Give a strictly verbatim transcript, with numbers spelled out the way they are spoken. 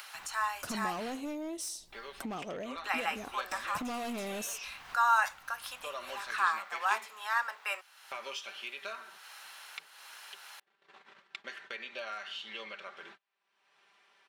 ใช่ใช่ Kamala Harris Kamala right หลายๆคนนะคะ Kamala Harris ก็ก็คิดอย่างนี้ค่ะแต่ว่าทีเนี้ยมันเป็นθα δώσει ταχύτητα μέχρι πενήντα χιλιόμετρα περίπου.